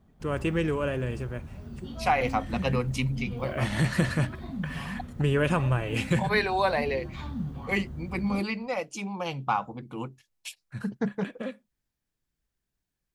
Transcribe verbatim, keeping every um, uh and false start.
ตัวที่ไม่รู้อะไรเลยใช่ไหมใช่ครับแล้วก็โดนจิ้มทิ้งไว้มีไว้ทำไมเขาไม่รู้อะไรเลยเฮ้ยมึงเป็นเมอร์ลินเนี่ยจิ้มแม่งเปล่ากูเป็นกรูด